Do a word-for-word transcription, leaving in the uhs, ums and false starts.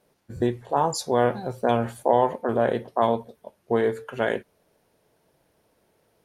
The plans were therefore laid out with great